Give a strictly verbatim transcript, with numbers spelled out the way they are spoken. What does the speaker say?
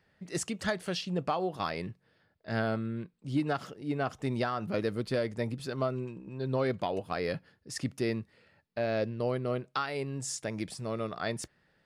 Es gibt halt verschiedene Baureihen. Ähm, je nach, je nach den Jahren, weil der wird ja, dann gibt es immer eine neue Baureihe. Es gibt den äh, neun neun eins, dann gibt es neun neun eins